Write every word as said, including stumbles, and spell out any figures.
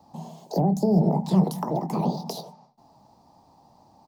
Your team will count on your courage.